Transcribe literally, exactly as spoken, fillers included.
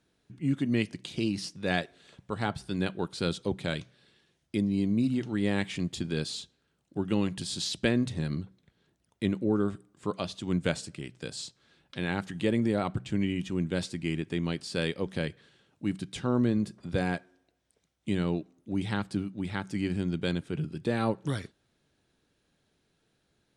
You could make the case that perhaps the network says, okay, in the immediate reaction to this, we're going to suspend him in order for us to investigate this. And after getting the opportunity to investigate it, they might say, okay, we've determined that, you know, we have to we have to give him the benefit of the doubt. Right.